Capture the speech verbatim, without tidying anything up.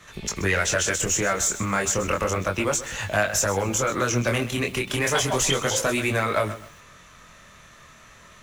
les xarxes socials mai són representatives. Segons l'Ajuntament, quina és la situació que s'està vivint al